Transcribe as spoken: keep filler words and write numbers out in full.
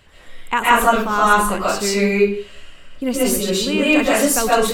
outside, outside of class, I got to, you know, see where she lived. I just felt